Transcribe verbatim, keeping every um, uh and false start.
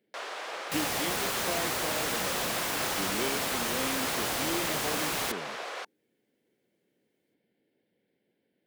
Through Jesus Christ our Lord, who lives and reigns with you in the Holy Spirit,